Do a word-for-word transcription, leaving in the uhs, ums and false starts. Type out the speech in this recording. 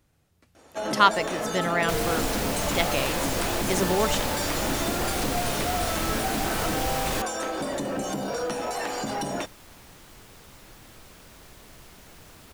topic that's been around for decades is abortion.